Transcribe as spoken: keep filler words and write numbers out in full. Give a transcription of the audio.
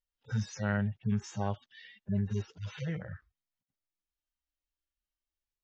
concern himself in this affair.